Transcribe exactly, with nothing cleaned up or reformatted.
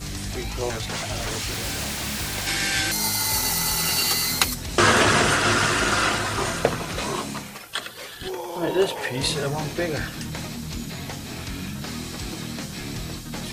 Right, this piece I want bigger.